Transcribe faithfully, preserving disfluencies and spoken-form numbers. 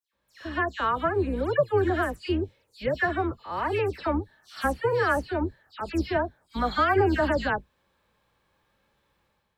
सः तावान् विनोदपूर्णः अस्ति यत् अहम् आलेखम् हसन् आसम् अपि च महानन्दः जातः।